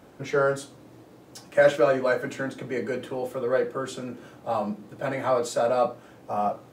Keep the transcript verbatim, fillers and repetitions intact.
insurance. Cash value life insurance can be a good tool for the right person, um, depending how it's set up. Uh,